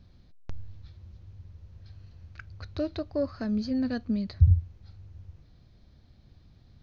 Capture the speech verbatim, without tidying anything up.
кто такой хамзин радмир